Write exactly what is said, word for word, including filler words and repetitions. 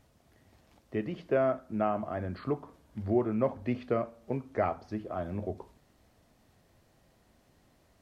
Der Dichter nahm einen Schluck, wurde noch dichter und gab sich einen Ruck.